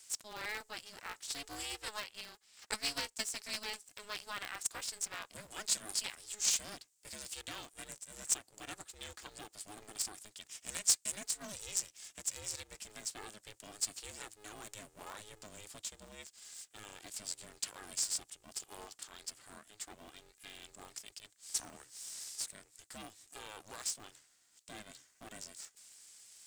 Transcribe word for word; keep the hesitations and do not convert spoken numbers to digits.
explore what you actually believe and what you agree with, disagree with, and what you want to ask questions about. Yeah, once in a while, yeah, you should. Because if you don't, then it's, it's like whatever new comes up is what I'm going to start thinking. And it's and it's really easy. It's easy to be convinced by other people. And so if you have no idea why you believe what you believe, uh, it feels like you're entirely susceptible to all kinds of hurt and trouble and, and wrong thinking. Totally. It's good. Cool. Uh, last one. David, what is it?